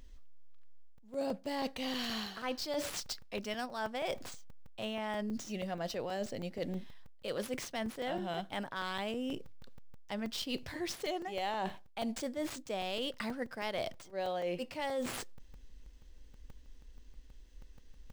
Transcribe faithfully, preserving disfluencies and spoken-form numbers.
Rebecca. I just, I didn't love it. And you knew how much it was and you couldn't. It was expensive. Uh-huh. And I, I'm a cheap person. Yeah. And to this day, I regret it. Really? Because